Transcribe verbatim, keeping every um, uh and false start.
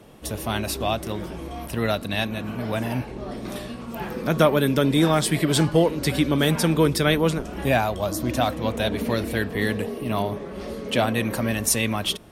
to find a spot, they threw it at the net and it went in. Had that win in Dundee last week. It was important to keep momentum going tonight, wasn't it? Yeah, it was. We talked about that before the third period. You know, John didn't come in and say much.